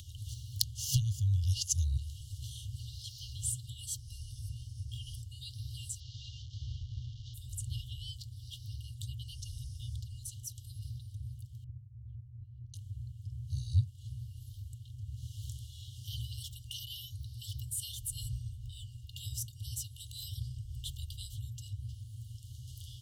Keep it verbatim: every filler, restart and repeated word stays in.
Fange von rechts an.